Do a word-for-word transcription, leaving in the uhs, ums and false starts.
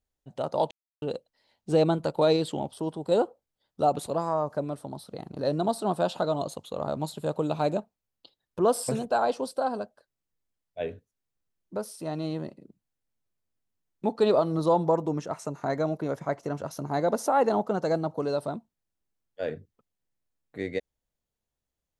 انت هتقعد زي ما انت كويس ومبسوط وكده، لا بصراحة كمل في مصر يعني، لان مصر ما فيهاش حاجة ناقصة بصراحة، مصر فيها كل حاجة، بلس ان انت عايش وسط اهلك. ايوه. بس يعني ممكن يبقى النظام برضو مش احسن حاجة، ممكن يبقى في حاجات كتير مش احسن حاجة، بس عادي انا ممكن اتجنب كل ده، فاهم؟ ايوه. اوكي.